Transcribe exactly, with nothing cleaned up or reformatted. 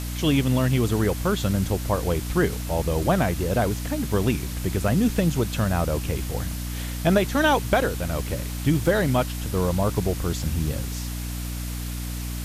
Actually even learn he was a real person until partway through, although when I did, I was kind of relieved because I knew things would turn out okay for him. And they turn out better than okay, due very much to the remarkable person he is.